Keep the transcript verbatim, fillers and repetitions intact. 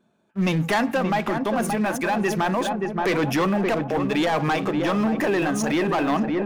Me encanta, me Michael encanta, Thomas tiene unas grandes manos, grandes manos, pero yo nunca pero pondría a Michael, yo nunca le lanzaría el balón